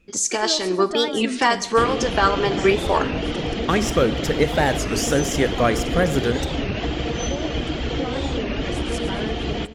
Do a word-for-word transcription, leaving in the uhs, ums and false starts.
discussion will be I F A D's Rural Development Reform. I spoke to I F A D's Associate Vice President